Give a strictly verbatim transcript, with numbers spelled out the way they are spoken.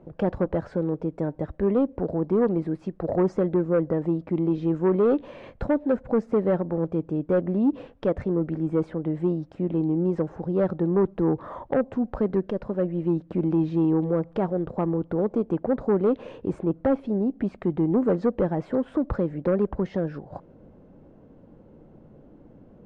Quatre personnes ont été interpellées pour rodéo, mais aussi pour recel de vol d'un véhicule léger volé. trente-neuf procès-verbaux ont été établis, quatre immobilisations de véhicules et une mise en fourrière de motos. En tout, près de quatre-vingt-huit véhicules légers et au moins quarante-trois motos ont été contrôlés et ce n'est pas fini puisque de nouvelles opérations sont prévues dans les prochains jours.